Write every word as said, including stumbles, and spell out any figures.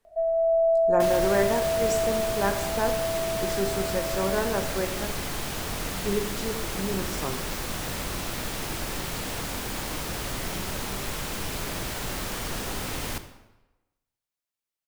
La noruega Kristen Flagstad y su sucesora, la sueca Birgit Nilsson.